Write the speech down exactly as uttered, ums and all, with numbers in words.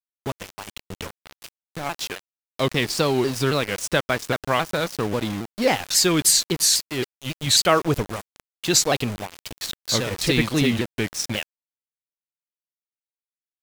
what they like and don't like. Gotcha. Okay, so is there like a step-by-step process, or what do you... Yeah, so it's, it's it, you, you start with a rum, just like in wine tasting. So okay, typically so you, you get big snip. Yeah.